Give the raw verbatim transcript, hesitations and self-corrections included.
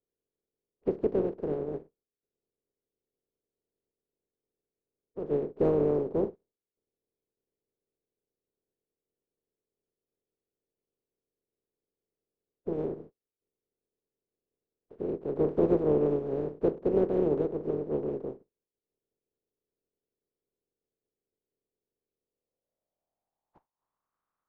किसकी तबीयत खराब है? अरे क्या हो गया उनको? ठीक है, घुटनों की प्रॉब्लम है। कितना टाइम हो गया घुटनों की प्रॉब्लम को?